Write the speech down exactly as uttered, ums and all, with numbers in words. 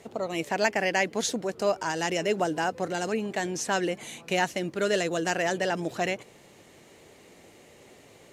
Por organizar la carrera y, por supuesto, al área de igualdad por la labor incansable que hace en pro de la igualdad real de las mujeres.